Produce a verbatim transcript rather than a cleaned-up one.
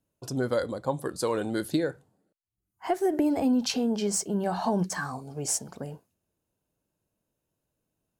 to move out of my comfort zone and move here. Have there been any changes in your hometown recently?